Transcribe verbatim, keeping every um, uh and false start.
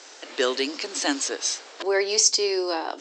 Building consensus. We're used to uh,